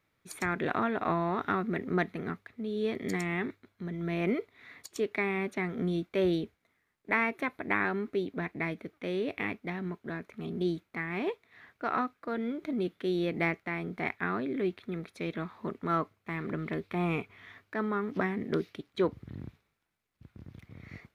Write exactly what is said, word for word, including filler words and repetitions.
sao lõ lõ ao mật mật ngọc nia nám mình mến chia ca chẳng nghỉ tì đa chấp đam bị bạt đại thực tế ai đa một đợt ngày đi tái có cấn thân kia đa tàn tại áo lùi nhầm chơi rồi hột một tam đầm rơi cả các mong ban đổi kịch chụp